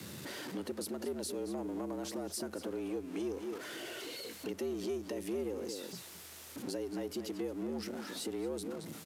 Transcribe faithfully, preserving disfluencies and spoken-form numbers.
Но ты посмотри на свою маму. Мама нашла отца, который ее бил. И ты ей доверилась найти тебе мужа серьезно.